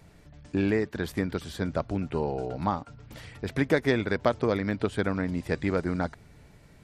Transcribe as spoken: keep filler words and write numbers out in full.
Le trescientos sesenta punto ma explica que el reparto de alimentos era una iniciativa de una